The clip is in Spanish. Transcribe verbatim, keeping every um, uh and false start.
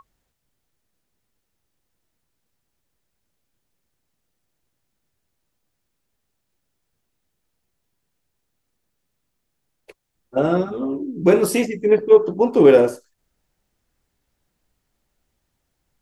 Ah, bueno, sí, sí tienes todo tu punto, verás.